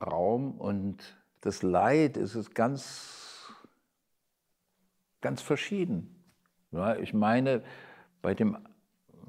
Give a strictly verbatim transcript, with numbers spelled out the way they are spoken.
Raum und das Leid ist es ganz, ganz verschieden. Ja, ich meine, bei dem